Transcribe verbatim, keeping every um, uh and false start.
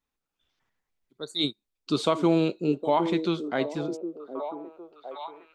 Tipo assim, tu sofre um, um corte e tu, aí tu,